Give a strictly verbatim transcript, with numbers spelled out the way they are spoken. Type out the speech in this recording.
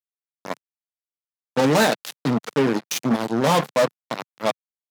The less encouraged my love of Papa